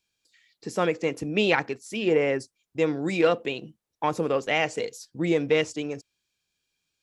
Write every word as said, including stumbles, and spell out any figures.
to some extent, to me, I could see it as them re-upping on some of those assets, reinvesting in